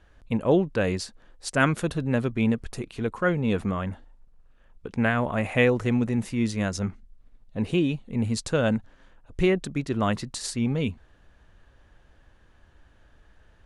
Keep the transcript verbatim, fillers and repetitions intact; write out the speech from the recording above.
In old days, Stamford had never been a particular crony of mine, but now I hailed him with enthusiasm, and he, in his turn, appeared to be delighted to see me.